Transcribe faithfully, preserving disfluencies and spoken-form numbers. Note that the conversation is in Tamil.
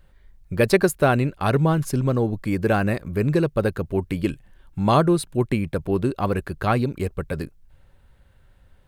கஜகஸ்தானின் அர்மான் சில்மனோவுக்கு எதிரான வெண்கலப் பதக்கப் போட்டியில் மாடோஸ் போட்டியிட்டபோது அவருக்கு காயம் ஏற்பட்டது.